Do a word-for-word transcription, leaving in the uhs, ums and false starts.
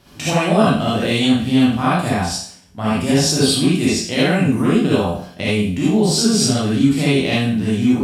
twenty-one of the A M P M podcast. My guest this week is Aaron Greenville, a dual citizen of the U K and the U S